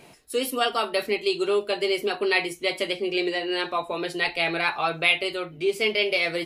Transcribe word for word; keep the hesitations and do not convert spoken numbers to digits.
सो so, इस mobile को आप डेफिनेटली ग्रो कर देना। इसमें आपको ना डिस्प्ले अच्छा देखने के लिए मिल रहा है, ना परफॉर्मेंस, ना कैमरा, और बैटरी तो डिसेंट एंड एवरेज